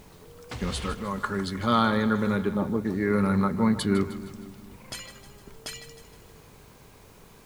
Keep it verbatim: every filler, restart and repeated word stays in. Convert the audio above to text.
Gonna start going crazy. Hi, Enderman, I did not look at you, and I'm not going to.